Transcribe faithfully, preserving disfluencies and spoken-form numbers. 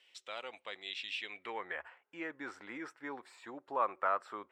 в старом помещичьем доме и обезлиствил всю плантацию